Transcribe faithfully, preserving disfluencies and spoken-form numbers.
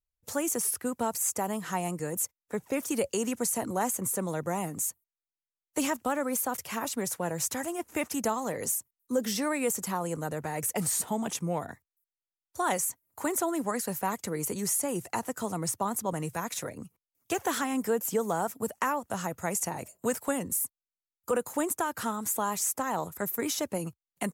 Place a scoop-up stunning high-end goods for fifty to eighty percent less than similar brands. They have buttery soft cashmere sweaters starting at fifty dollars, luxurious Italian leather bags, and so much more. Plus, Quince only works with factories that use safe, ethical, and responsible manufacturing. Get the high-end goods you'll love without the high price tag with Quince. Go to quince.com slash style for free shipping and